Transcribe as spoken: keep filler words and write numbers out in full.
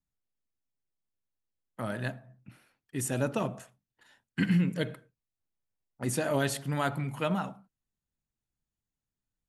Olha, isso era top. Isso eu acho que não há como correr mal.